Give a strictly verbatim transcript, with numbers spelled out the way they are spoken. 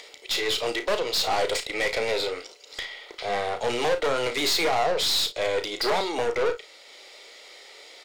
which is on the bottom side of the mechanism. Uh, on modern V C Rs, uh, the drum motor